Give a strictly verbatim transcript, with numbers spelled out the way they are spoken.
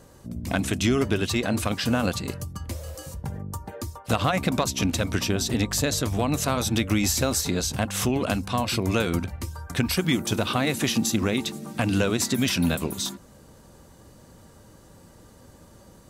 and for durability and functionality. The high combustion temperatures in excess of one thousand degrees Celsius at full and partial load contribute to the high efficiency rate and lowest emission levels.